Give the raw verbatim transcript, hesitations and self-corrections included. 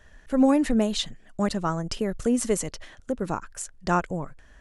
For more information or to volunteer, please visit LibriVox dot org.